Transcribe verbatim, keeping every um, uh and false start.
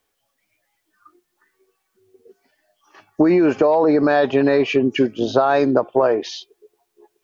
We used all the imagination to design the place.